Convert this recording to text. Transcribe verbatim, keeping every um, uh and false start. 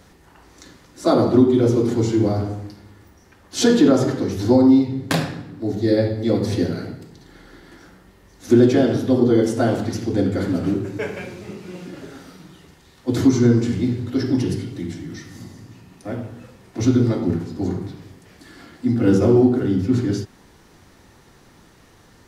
Sara drugi raz otworzyła. Trzeci raz ktoś dzwoni. Mówię, nie otwieraj. Wyleciałem znowu, tak jak stałem w tych spodenkach na dół. Otworzyłem drzwi. Ktoś uciekł z tych drzwi już. Tak? Poszedłem na górę z powrotem. Impreza u Ukraińców jest